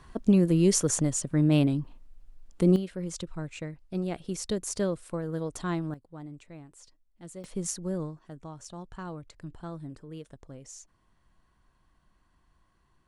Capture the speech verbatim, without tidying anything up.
knew the uselessness of remaining, the need for his departure, and yet he stood still for a little time like one entranced, as if his will had lost all power to compel him to leave the place.